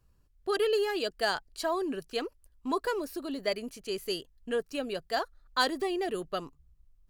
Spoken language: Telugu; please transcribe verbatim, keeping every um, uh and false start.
పురులియా యొక్క ఛౌ నృత్యం ముఖ ముసుగులు ధరించి చేసే నృత్యం యొక్క అరుదైన రూపం.